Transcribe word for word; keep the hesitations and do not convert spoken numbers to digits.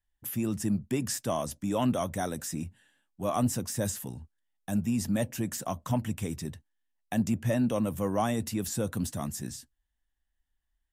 Fields in big stars beyond our galaxy were unsuccessful, and these metrics are complicated and depend on a variety of circumstances.